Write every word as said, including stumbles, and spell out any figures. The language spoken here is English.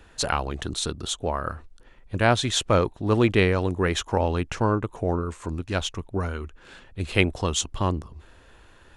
"It's Allington," said the squire. And as he spoke, Lily Dale and Grace Crawley turned a corner from the Guestwick road and came close upon them.